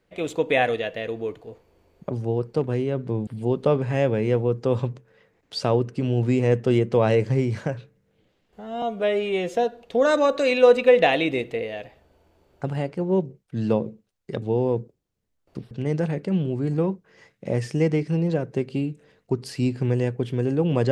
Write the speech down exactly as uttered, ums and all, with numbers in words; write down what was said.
कि उसको प्यार हो जाता है रोबोट को। अब वो तो भाई, अब वो तो अब है भाई, अब वो तो अब साउथ की मूवी है तो ये तो आएगा ही यार। हाँ भाई, ऐसा थोड़ा बहुत तो इलॉजिकल डाल ही देते हैं यार। अब है कि वो लो वो अपने इधर है कि मूवी लोग इसलिए देखने नहीं जाते कि कुछ सीख मिले या कुछ मिले, लोग मजा